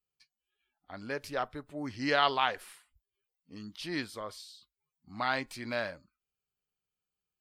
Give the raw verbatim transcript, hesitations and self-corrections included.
And let your people hear life. In Jesus' mighty name.